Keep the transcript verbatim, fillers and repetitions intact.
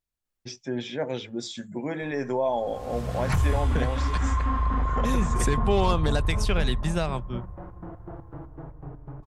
Je te jure, je me suis brûlé les doigts en, en, en essayant de manger. C'est bon, hein, mais la texture, elle est bizarre un peu.